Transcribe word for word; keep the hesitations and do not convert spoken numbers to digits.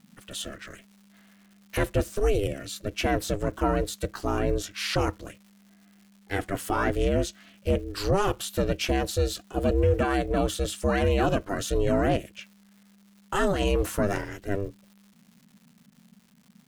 after surgery. After three years, the chance of recurrence declines sharply. After five years, it drops to the chances of a new diagnosis for any other person your age. I'll aim for that, and